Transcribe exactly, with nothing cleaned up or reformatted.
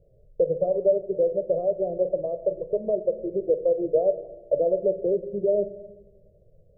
तो हिसाब अदालत के जज ने कहा कि आइंदा समाअत पर मुकम्मल तफसीली दस्तावेजात अदालत में पेश की जाए